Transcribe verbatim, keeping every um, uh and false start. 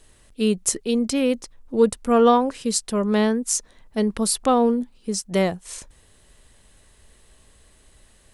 It indeed would prolong his torments and postpone his death.